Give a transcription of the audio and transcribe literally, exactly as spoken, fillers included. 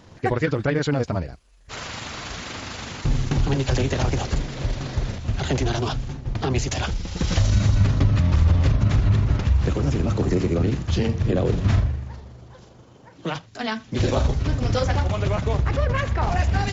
Que por cierto, el trailer suena de esta manera. ¿Recuerdas el vasco que te dije que iba a venir? Sí. Era bueno. Hola. Hola. ¿Viste el vasco? Como todos acá. ¿Cómo anda el vasco? ¡Aquí el vasco!